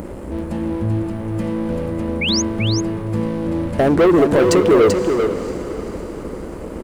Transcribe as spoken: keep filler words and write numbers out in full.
I'm going to particular